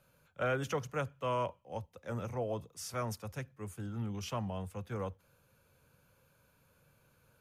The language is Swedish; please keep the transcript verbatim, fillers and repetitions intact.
Vi ska också berätta att en rad svenska techprofiler nu går samman för att göra ett